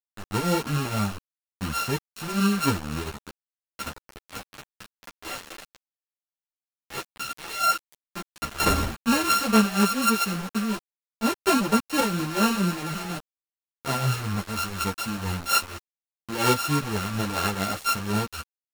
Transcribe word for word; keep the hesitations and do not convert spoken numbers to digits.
دائما بشكل جيد. مرحبا عزيزتي مطيع، أنت مبكر اليوم من الهنا. أهلا عزيزتي ليلى، العسير يعمل على الصوت